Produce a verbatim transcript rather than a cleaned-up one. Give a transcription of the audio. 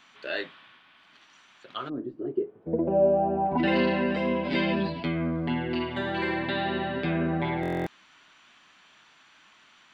I, I don't know, I just like it.